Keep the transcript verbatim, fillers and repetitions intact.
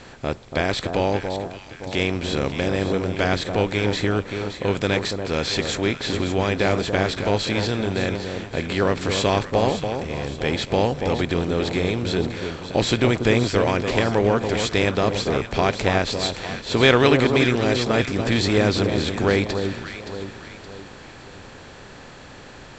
uh, basketball games, uh, men and women basketball games here over the next uh, six weeks as we wind down this basketball season, and then uh, gear up for softball and baseball. They'll be doing those games and also doing things. They're on camera work, they're stand-ups, they're podcasts. So we had a really good meeting last night. The enthusiasm is great.